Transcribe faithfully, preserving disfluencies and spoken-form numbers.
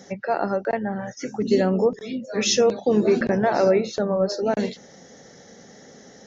ikaboneka ahagana hasi kugira ngo irusheho kumvikana abayisoma basobanukirwe